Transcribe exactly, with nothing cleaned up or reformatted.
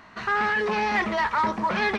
Hang in there, Uncle.